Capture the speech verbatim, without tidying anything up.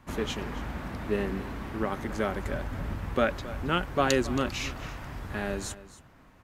efficient than Rock Exotica, but not by as much as